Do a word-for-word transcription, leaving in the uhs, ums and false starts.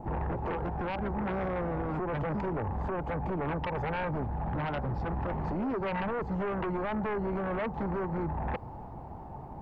Este, este barrio es súper tranquilo, súper tranquilo, nunca pasa nada aquí. ¿Llama la atención? Sí, de todas maneras, si yo vengo llegando, llegué en el auto y veo que